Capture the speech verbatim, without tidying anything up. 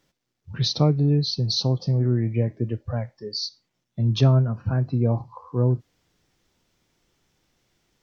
Christodoulus insultingly rejected the practice, and John of Antioch wrote